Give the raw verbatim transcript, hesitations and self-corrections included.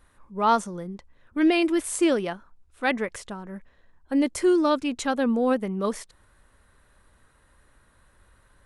Rosalind remained with Celia, Frederick's daughter, and the two loved each other more than most